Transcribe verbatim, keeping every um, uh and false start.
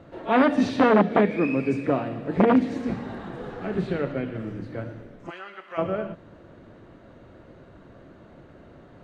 I had to share a bedroom with this guy, okay? I had to share a bedroom with this guy. My younger brother